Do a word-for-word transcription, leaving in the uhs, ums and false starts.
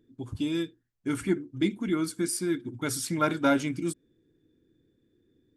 Porque eu fiquei bem curioso com esse, com essa similaridade entre os